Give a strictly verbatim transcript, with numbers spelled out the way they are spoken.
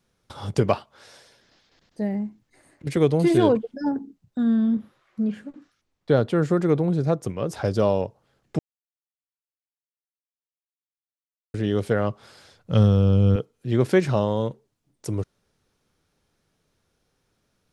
对吧？对，这个东西，就是我觉得，嗯，你说。对啊，就是说这个东西它怎么才叫呃一个非常